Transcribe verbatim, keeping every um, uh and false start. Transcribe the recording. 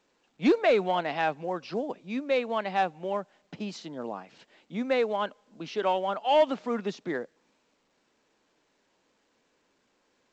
You may want to have more joy. You may want to have more peace in your life. You may want, we should all want all the fruit of the Spirit.